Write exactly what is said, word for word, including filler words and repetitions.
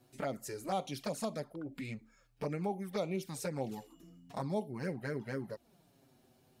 pravce. Znači šta sad da kupim? Pa ne mogu izgleda ništa, sve mogu. A mogu, evo ga, evo ga, evo ga.